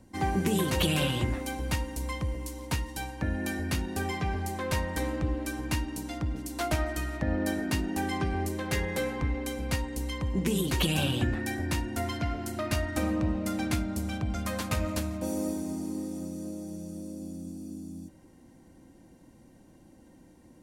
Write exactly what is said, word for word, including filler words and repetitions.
B game. B game.